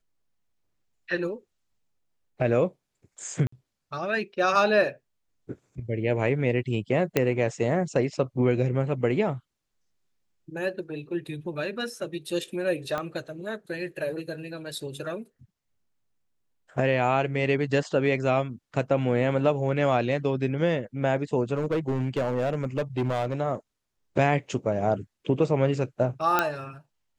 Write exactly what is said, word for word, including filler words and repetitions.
Hello. Hello. हाँ भाई, क्या हाल है? बढ़िया भाई, मेरे ठीक हैं। तेरे कैसे हैं? सही सब? पूरे घर में सब बढ़िया? मैं तो बिल्कुल ठीक हूँ भाई। बस अभी जस्ट मेरा एग्जाम खत्म हुआ है, कहीं ट्रैवल करने का मैं सोच रहा हूँ। अरे यार, मेरे भी जस्ट अभी एग्जाम खत्म हुए हैं, मतलब होने वाले हैं दो दिन में। मैं भी सोच रहा हूँ कहीं घूम के आऊं यार, मतलब दिमाग ना बैठ चुका है यार। तू तो समझ ही सकता है। हाँ यार,